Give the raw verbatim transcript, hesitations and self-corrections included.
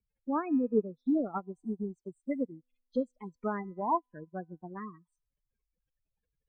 Brian will be the hero of this evening's festivity, just as Brian Walford was at the last.